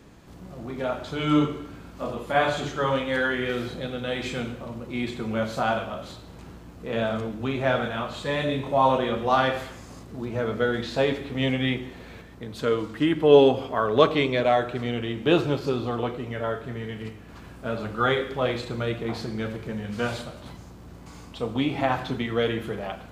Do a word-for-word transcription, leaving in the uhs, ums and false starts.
Uh, we got two of the fastest growing areas in the nation on the east and west side of us. And we have an outstanding quality of life. We have a very safe community. And so people are looking at our community, businesses are looking at our community as a great place to make a significant investment. So we have to be ready for that.